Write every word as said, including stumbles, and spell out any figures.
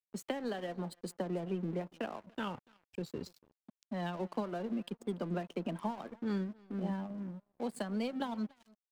beställare måste ställa rimliga krav. Ja, precis. Och kolla hur mycket tid de verkligen har. Mm, mm. Ja, och sen ibland